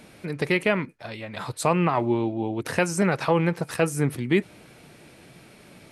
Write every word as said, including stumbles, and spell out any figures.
انت كده كده يعني هتصنع و... و... وتخزن، هتحاول ان انت تخزن في البيت.